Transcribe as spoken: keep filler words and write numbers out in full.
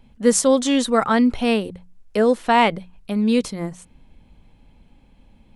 The soldiers were unpaid, ill-fed, and mutinous.